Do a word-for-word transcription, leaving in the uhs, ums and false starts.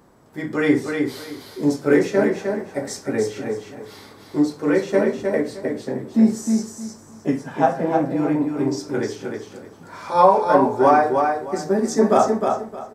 We breathe. Inspiration, expiration. Inspiration, expiration. This is happening during inspiration. How and why is very simple.